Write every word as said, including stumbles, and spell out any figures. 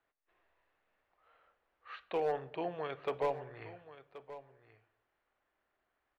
Что он думает обо мне?